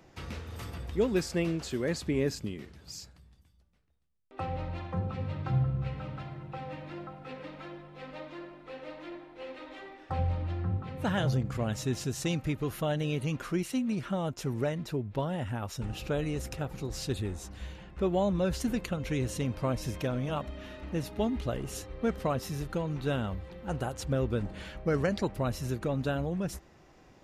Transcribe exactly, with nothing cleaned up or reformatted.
You're listening to S B S News. The housing crisis has seen people finding it increasingly hard to rent or buy a house in Australia's capital cities. But while most of the country has seen prices going up, there's one place where prices have gone down, and that's Melbourne, where rental prices have gone down almost